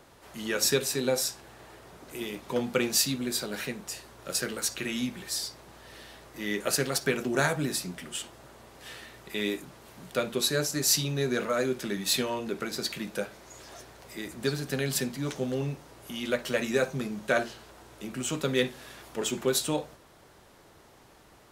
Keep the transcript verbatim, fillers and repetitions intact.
y hacérselas eh, comprensibles a la gente, hacerlas creíbles, eh, hacerlas perdurables incluso. Eh, tanto seas de cine, de radio, de televisión, de prensa escrita, eh, debes de tener el sentido común y la claridad mental, incluso también, por supuesto,